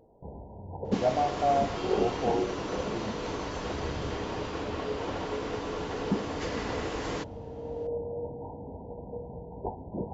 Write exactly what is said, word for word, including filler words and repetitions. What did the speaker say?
Yamaha Ofo